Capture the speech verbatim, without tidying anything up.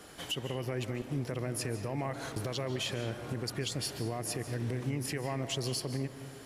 Przeprowadzaliśmy interwencje w domach. Zdarzały się niebezpieczne sytuacje, jakby inicjowane przez osoby nie